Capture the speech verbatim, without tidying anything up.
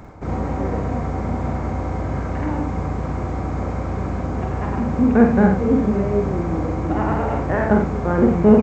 That's funny.